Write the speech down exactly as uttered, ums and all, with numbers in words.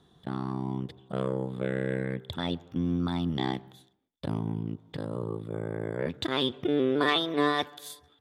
Don't over tighten my nuts. Don't over tighten my nuts.